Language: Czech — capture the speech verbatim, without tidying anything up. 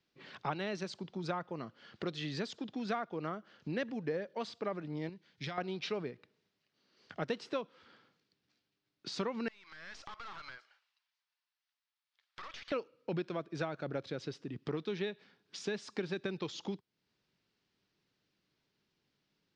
a ne ze skutků zákona. Protože ze skutků zákona nebude ospravedlněn žádný člověk. A teď to srovnejme s Abrahamem. Proč chtěl obětovat Izáka, bratři a sestry? Protože se skrze tento skutek